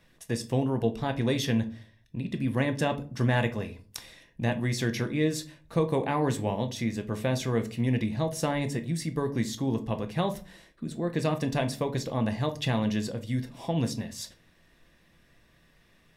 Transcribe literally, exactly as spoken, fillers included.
This vulnerable population need to be ramped up dramatically. That researcher is Coco Auerswald. She's a professor of community health science at U C Berkeley School of Public Health, whose work is oftentimes focused on the health challenges of youth homelessness.